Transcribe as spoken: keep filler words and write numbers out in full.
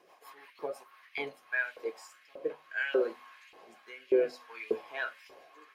Because of antibiotics, stopping early is dangerous for your health.